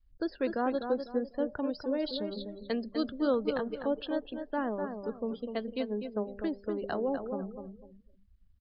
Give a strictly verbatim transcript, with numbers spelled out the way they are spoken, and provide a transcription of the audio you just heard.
Thus regarded with sincere commiseration and goodwill the unfortunate exiles to whom he had given so princely a welcome.